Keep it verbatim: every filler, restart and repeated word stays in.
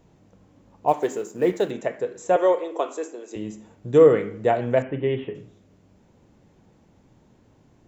Officers later detected several inconsistencies during their investigation.